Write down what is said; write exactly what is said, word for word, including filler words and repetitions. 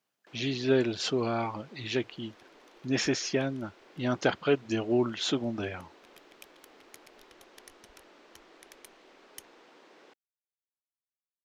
Gisèle Soard et Jackie Nessessian y interprètent des rôles secondaires.